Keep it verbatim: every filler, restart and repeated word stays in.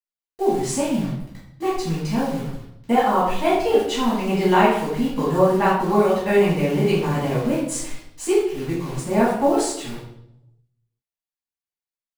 All the same, let me tell you, there are plenty of charming and delightful people going about the world earning their living by their wits, simply because they are forced to.